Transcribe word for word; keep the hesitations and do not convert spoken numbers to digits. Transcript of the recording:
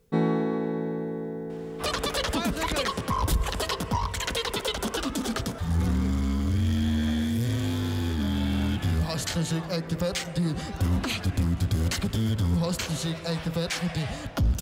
Du hast Musik, echte Fetten, die. Du hast Musik, echte Fetten, die.